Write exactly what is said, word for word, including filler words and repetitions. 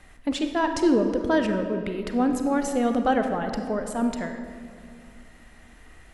And she thought too of the pleasure it would be to once more sail the Butterfly to Fort Sumter.